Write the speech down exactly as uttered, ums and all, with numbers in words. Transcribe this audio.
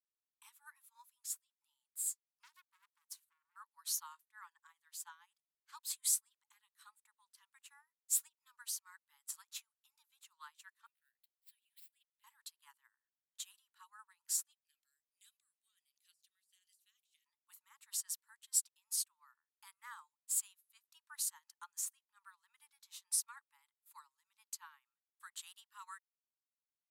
ever-evolving sleep needs. Have a bed that's firmer or softer on either side, helps you sleep at a comfortable temperature. Sleep Number smart beds let you individualize your comfort, so you sleep better together. J D Power ranks Sleep Number number one in customer satisfaction with mattresses purchased in-store. And now, save fifty percent on the Sleep Number limited edition smart bed for a limited time. For J D Power